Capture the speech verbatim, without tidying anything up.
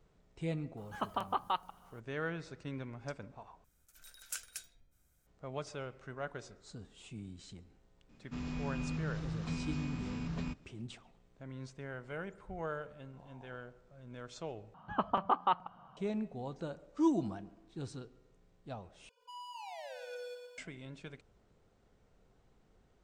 天国是他们。For there is a kingdom of heaven. 好。But what's the prerequisite? 是虚心。To be poor in spirit. 就是心灵很贫穷。That means they are very poor in, in their in their soul. 天国的入门就是要。Entry into the